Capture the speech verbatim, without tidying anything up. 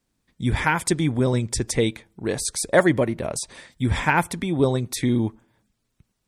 You have to be willing to take risks. Everybody does. You have to be willing to